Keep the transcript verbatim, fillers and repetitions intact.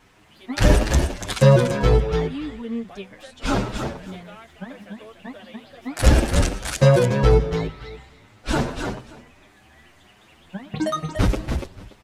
You wouldn't dare stop Nanny.